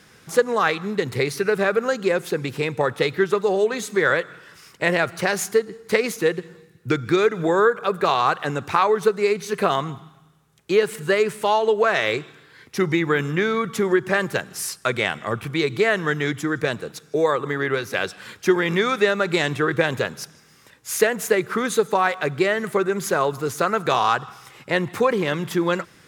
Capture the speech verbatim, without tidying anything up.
enlightened and tasted of heavenly gifts and became partakers of the Holy Spirit and have tested, tasted the good word of God and the powers of the age to come, if they fall away, to be renewed to repentance again, or to be again renewed to repentance. Or let me read what it says, to renew them again to repentance, since they crucify again for themselves the Son of God and put him to an